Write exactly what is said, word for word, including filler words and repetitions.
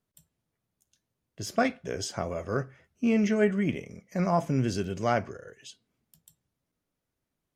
Despite this, however, he enjoyed reading and often visited libraries.